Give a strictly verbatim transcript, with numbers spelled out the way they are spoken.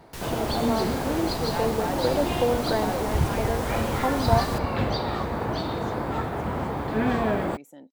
Along with their British-born grandparents, whether from Hong Kong. Recent